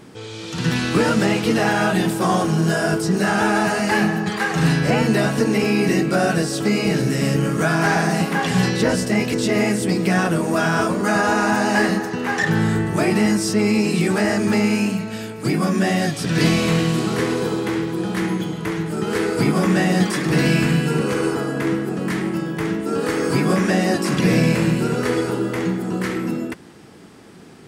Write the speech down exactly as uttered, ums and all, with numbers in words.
We'll make it out and fall in love tonight. Ain't nothing needed but us feeling right. Just take a chance, we got a wild ride. Wait and see, you and me, we were meant to be. We were meant to be. We were meant to be.